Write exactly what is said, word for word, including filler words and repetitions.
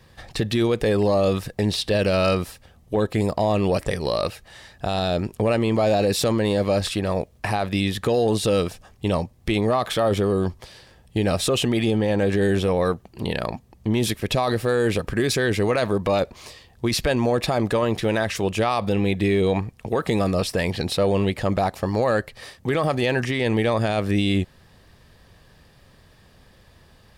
to do what they love instead of working on what they love. Um, what I mean by that is so many of us, you know, have these goals of, you know, being rock stars or, you know, social media managers or, you know, music photographers or producers or whatever, but we spend more time going to an actual job than we do working on those things. And so when we come back from work, we don't have the energy and we don't have the